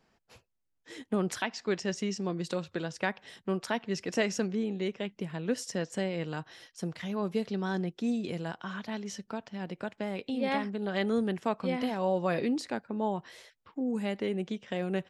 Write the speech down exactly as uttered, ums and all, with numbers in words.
nogle træk, skulle jeg til at sige, som om vi står og spiller skak. Nogle træk, vi skal tage, som vi egentlig ikke rigtig har lyst til at tage, eller som kræver virkelig meget energi, eller ah, der er lige så godt her, det kan godt være, at jeg egentlig yeah. gerne vil noget andet, men for at komme yeah. derover, hvor jeg ønsker at komme over, puha, det er energikrævende.